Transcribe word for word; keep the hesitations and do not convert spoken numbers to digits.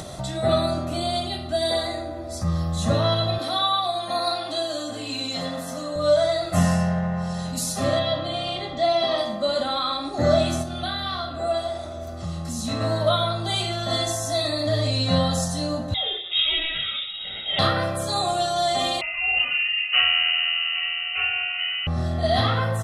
Drunk in your Benz, driving home under the influence. You scared me to death, but I'm wasting my breath, 'cause you only listen to your stupid. I don't relate. I